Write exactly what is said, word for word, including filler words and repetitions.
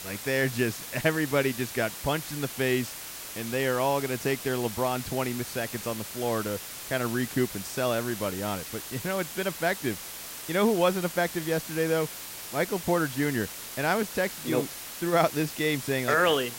Like, they're just, everybody just got punched in the face, and they are all going to take their LeBron twenty seconds on the floor to kind of recoup and sell everybody on it. But, you know, it's been effective. You know who wasn't effective yesterday, though? Michael Porter Junior And I was texting you nope. throughout this game saying, like, early.